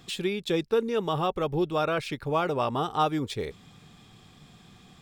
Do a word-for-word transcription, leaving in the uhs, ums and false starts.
શ્રી ચૈતન્ય મહાપ્રભુ દ્વારા શીખવાડવામાં આવ્યું છે.